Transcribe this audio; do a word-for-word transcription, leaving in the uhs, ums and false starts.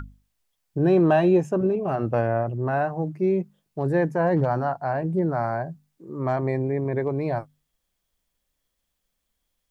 नहीं, मैं ये सब नहीं मानता यार। मैं हूँ कि मुझे चाहे गाना आए कि ना आए, मैं मेनली मेरे को नहीं आता।